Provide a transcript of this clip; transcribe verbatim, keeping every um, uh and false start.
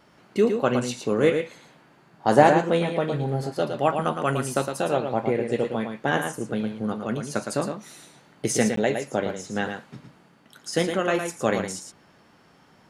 त्यो करेन्सीको रेट हजार रुपैयाँ पनि हुन सक्छ, बढ्न पनि सक्छ र घटेर zero point five रुपैयाँ हुन पनि सक्छ डिसेन्ट्रलाइज करेन्सीमा। Centralise currency